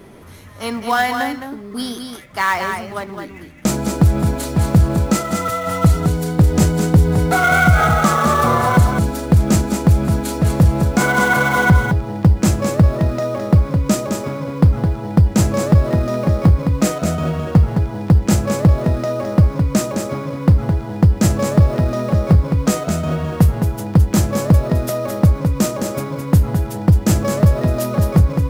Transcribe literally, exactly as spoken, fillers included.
In one week, guys, one week.